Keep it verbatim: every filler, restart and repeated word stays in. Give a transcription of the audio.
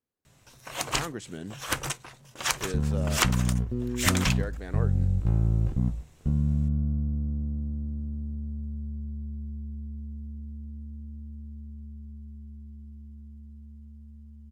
congressman is uh, Derek Van Orton.